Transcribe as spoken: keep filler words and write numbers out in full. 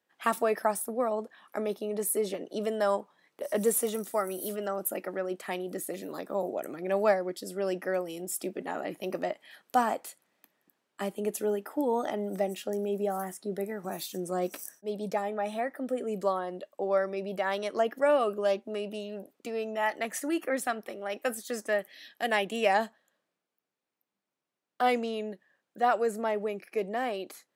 halfway across the world are making a decision, even though a decision for me, even though it's like a really tiny decision, like, oh, what am I going to wear, which is really girly and stupid now that I think of it. But I think it's really cool, and eventually maybe I'll ask you bigger questions, like maybe dyeing my hair completely blonde, or maybe dyeing it like Rogue, like maybe doing that next week or something. Like, that's just a an idea. I mean, that was my wink goodnight.